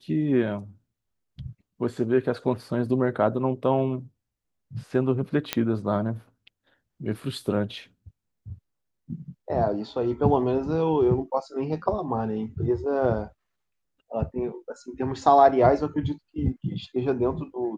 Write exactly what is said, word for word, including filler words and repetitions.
que você vê que as condições do mercado não estão sendo refletidas lá, né? Meio frustrante. É, isso aí pelo menos eu, eu não posso nem reclamar, né? A empresa, ela tem, assim, em termos salariais, eu acredito que, que esteja dentro do,